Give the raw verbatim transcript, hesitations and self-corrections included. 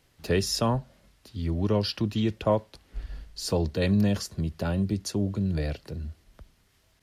Tessa, die Jura studiert hat, soll demnächst mit einbezogen werden.